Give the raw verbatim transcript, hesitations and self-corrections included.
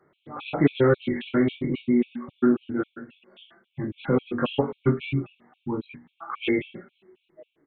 Popularity tracing through the and so the goal was created.